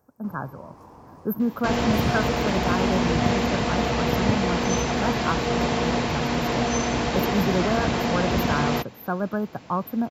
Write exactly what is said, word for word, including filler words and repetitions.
and casual. This new collection is perfect for the guy living in a life or someone wanting the best options for their justice. It's easy to wear, affordable styles that celebrate the ultimate